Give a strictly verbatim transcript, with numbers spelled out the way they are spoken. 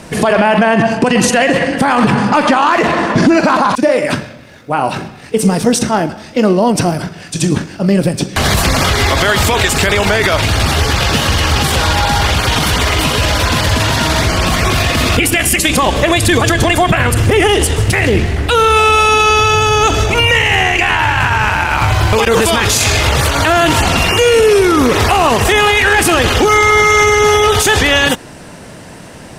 Fight a madman, but instead found a god? Today, wow, it's my first time in a long time to do a main event. A very focused Kenny Omega. He stands six feet tall and weighs two hundred twenty-four pounds. He is Kenny Omega! The winner of this match and new All Elite Wrestling World Champion.